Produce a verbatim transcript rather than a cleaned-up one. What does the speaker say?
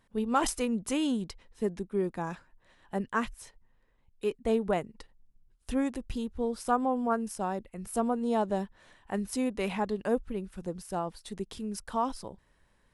"We must indeed," said the Gruagach, and at it they went, through the people, some on one side and some on the other, and soon they had an opening for themselves to the king's castle.